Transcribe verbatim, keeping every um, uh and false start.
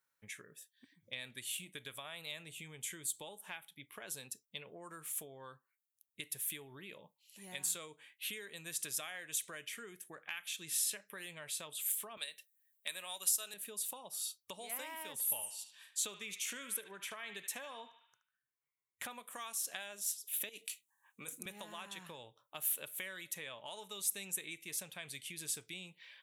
truth. And the the divine and the human truths both have to be present in order for it to feel real. Yeah. And so here in this desire to spread truth, we're actually separating ourselves from it. And then all of a sudden it feels false. The whole yes. thing feels false. So these truths that we're trying to tell come across as fake, myth- mythological, yeah. a, a fairy tale, all of those things that atheists sometimes accuse us of being.